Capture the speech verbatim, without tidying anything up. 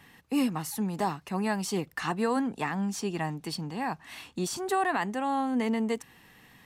예, 맞습니다. 경양식, 가벼운 양식이라는 뜻인데요. 이 신조어를 만들어내는데